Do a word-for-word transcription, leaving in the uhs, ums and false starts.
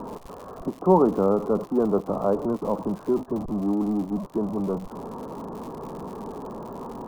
Historiker datieren das Ereignis auf den vierzehnten Juli siebzehnhundertzwölf.